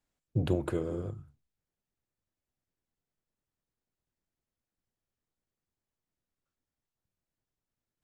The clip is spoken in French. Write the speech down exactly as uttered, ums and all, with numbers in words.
Donc, euh,